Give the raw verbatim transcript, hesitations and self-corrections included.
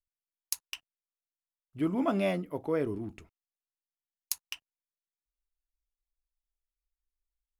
Joluo mang'eny ok ohero Ruto.